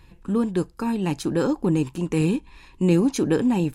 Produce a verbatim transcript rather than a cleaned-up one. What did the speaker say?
luôn được coi là trụ đỡ của nền kinh tế. Nếu trụ đỡ này